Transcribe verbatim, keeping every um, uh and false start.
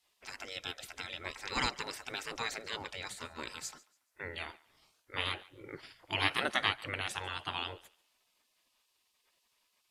tästä J P-stä yli. Mä olen odottamassa, että mä saan toisen ammatin jossain vaiheessa. Mm, joo. Mä oletan, että kaikki menee samalla tavalla, mutta